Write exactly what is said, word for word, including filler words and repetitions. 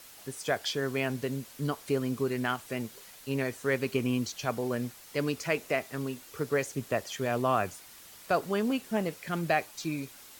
the structure around the not feeling good enough and, you know, forever getting into trouble. And then we take that and we progress with that through our lives. But when we kind of come back to